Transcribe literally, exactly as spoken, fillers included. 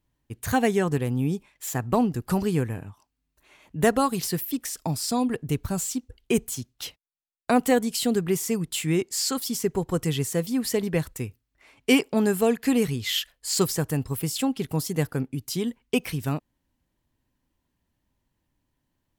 Les travailleurs de la nuit, sa bande de cambrioleurs. D'abord, ils se fixent ensemble des principes éthiques. Interdiction de blesser ou tuer, sauf si c'est pour protéger sa vie ou sa liberté. Et on ne vole que les riches, sauf certaines professions qu'ils considèrent comme utiles, écrivains.